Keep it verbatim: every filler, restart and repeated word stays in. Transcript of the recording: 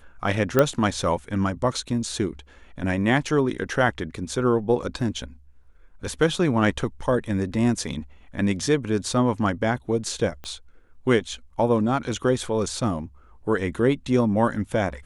I had dressed myself in my buckskin suit, and I naturally attracted considerable attention, especially when I took part in the dancing and exhibited some of my backwoods steps, which, although not as graceful as some, were a great deal more emphatic.